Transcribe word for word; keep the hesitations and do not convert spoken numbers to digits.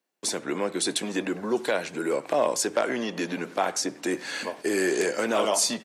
Simplement que c'est une idée de blocage de leur part. C'est pas une idée de ne pas accepter bon. un Alors, article.